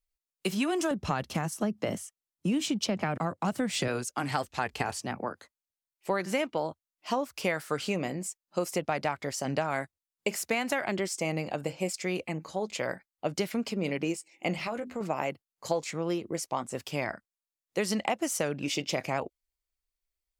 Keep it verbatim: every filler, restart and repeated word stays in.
If you enjoy podcasts like this, you should check out our other shows on Health Podcast Network. For example, Healthcare for Humans, hosted by Doctor Sundar, expands our understanding of the history and culture of different communities and how to provide culturally responsive care. There's an episode you should check out